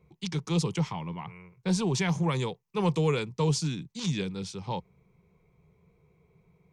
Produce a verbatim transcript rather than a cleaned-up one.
一个歌手就好了嘛。嗯、但是我现在忽然有那么多人都是艺人的时候，